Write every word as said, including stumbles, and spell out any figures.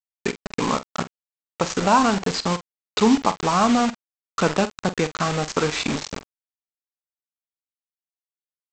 sakykim, pasidarant tiesiog trumpą planą, kada apie ką mes rašysim.